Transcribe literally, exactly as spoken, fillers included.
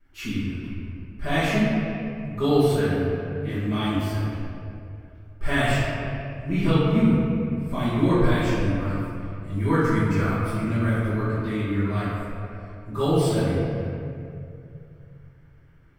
achievement. Passion, goal setting, and mindset. Passion. We help you find your passion in life and your dream job so you never have to work a day in your life. Goal setting.